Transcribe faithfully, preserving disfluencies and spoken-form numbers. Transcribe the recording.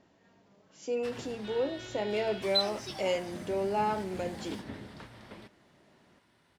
Sim Kee Boon Samuel Dyer and Dollah Majid